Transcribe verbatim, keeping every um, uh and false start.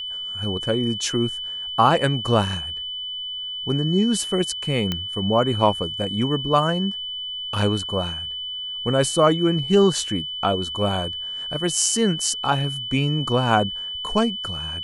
I will tell you the truth, I am glad. When the news first came from Wadi Halfa that you were blind, I was glad. When I saw you in Hill Street, I was glad. Ever since I have been glad, quite glad.